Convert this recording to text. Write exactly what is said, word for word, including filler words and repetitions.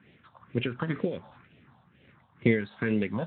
which is pretty cool. Here's Finn McMillan.